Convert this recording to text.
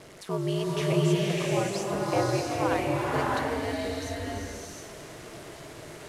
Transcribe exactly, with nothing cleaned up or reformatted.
will mean tracing the course through every prime linked to the members.